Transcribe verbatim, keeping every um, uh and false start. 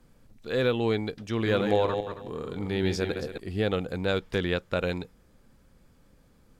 Eilen luin Julianne Moore-nimisen hienon näyttelijättären